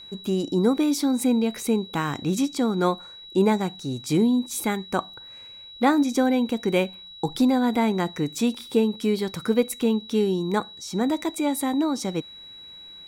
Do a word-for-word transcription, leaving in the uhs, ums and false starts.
アイティー イノベーション戦略センター理事長の稲垣純一さんと、ラウンジ常連客で沖縄大学地域研究所特別研究員の島田克也さんのおしゃべり。